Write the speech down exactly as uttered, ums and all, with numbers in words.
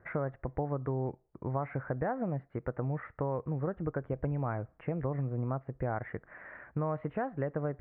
спрашивать по поводу ваших обязанностей, потому что, ну, вроде бы как я понимаю, чем должен заниматься пиарщик. Но сейчас для этого